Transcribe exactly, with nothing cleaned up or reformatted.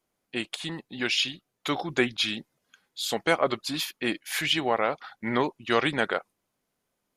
et Kiyoshi Tokudaiji, son père adoptif est Fujiwara no Yorinaga.